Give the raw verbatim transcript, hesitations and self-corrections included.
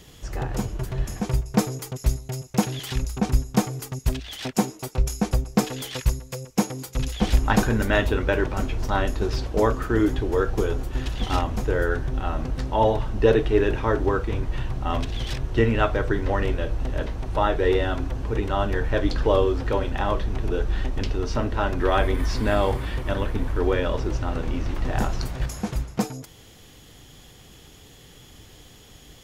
Scott. I couldn't imagine a better bunch of scientists or crew to work with. Um, they're um, all dedicated, hardworking, um, getting up every morning at, at five A M, putting on your heavy clothes, going out into the into the sometime driving snow and looking for whales is not an easy task.